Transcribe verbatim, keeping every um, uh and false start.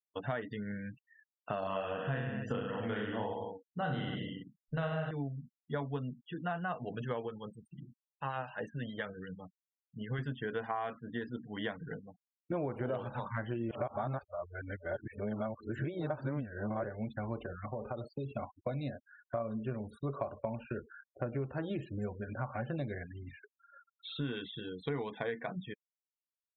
他已经呃他已经整容了以后，那你那就要问，就那那我们就要问问自己，他还是一样的人吗？你会是觉得他直接是不一样的人吗？那我觉得他还是一个把那个那个运动员蛮是个一大四种人嘛，人工前后整，然后他的思想观念还有这种思考的方式，他就他意识没有变，他还是那个人的意识。是是，所以我才感觉